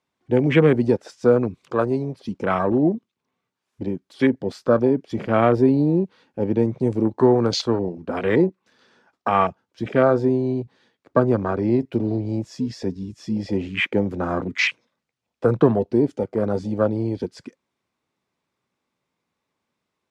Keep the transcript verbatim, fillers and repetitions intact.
kde můžeme vidět scénu klanění tří králů, kdy tři postavy přicházejí, evidentně v rukou nesou dary a přicházejí k Panně Marii, trůnící, sedící s Ježíškem v náručí. Tento motiv, také nazývaný řecky